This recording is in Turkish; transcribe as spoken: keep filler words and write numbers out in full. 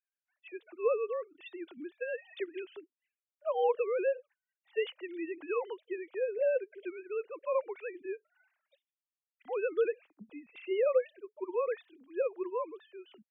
YouTube var var. İşte YouTube mesela çekebiliyorsun. Ya orada böyle seçtiğim müzik güzel olması gerekiyor. Eğer kötü müzik alırsan param boşuna gidiyor. O yüzden böyle şeyi araştırıp, grubu araştırıp, güzel grubu almak istiyorsun.